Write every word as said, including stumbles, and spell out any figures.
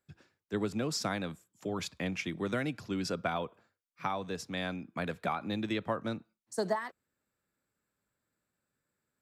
there was no sign of forced entry. Were there any clues about how this man might have gotten into the apartment? So that